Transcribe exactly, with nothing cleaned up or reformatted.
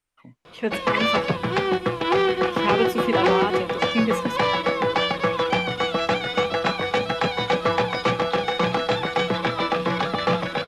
Ich würde es einfach Ich habe zu viel erwartet. Das klingt jetzt nicht so